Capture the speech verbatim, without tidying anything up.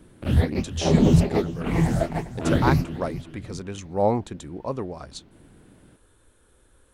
to choose Garber, and to act right because it is wrong to do otherwise.